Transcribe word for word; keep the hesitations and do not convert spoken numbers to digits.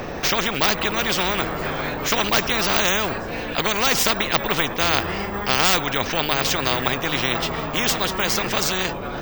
chove mais que no Arizona, chove mais que em Israel. Agora lá eles sabem aproveitar a água de uma forma racional, mais inteligente. Isso nós precisamos fazer.